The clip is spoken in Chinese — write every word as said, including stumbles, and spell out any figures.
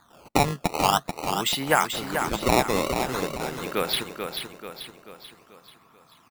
无锡亚西亚特特的一个是一个是一个是一个是一个